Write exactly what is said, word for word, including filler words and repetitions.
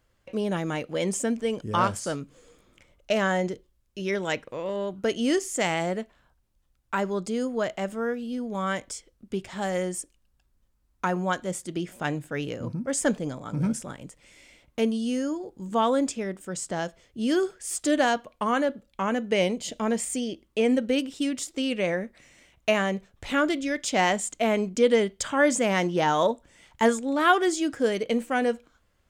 mean I might win something. Yes. Awesome. And you're like, oh, but you said, I will do whatever you want because I want this to be fun for you, mm-hmm. or something along mm-hmm. those lines. And you volunteered for stuff. You stood up on a on a bench, on a seat in the big, huge theater and pounded your chest and did a Tarzan yell as loud as you could in front of